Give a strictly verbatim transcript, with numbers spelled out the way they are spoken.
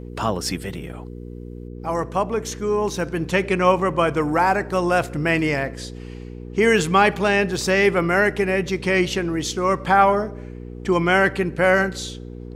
Policy Video. Our public schools have been taken over by the radical left maniacs. Here is my plan to save American education and restore power to American parents,